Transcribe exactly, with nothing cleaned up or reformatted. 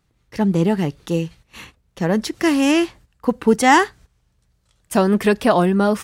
그럼 내려갈게. 결혼 축하해. 곧 보자. 전 그렇게 얼마 후